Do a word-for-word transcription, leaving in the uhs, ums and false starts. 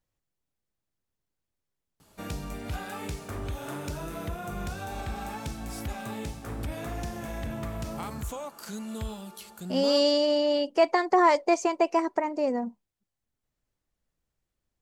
¿Y qué tanto te sientes que has aprendido?